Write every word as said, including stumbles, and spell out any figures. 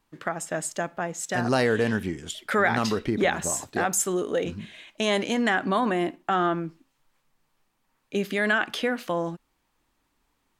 process step by step. And layered interviews. Correct. A number of people yes, involved. Yes, absolutely. Mm-hmm. And in that moment, um, if you're not careful,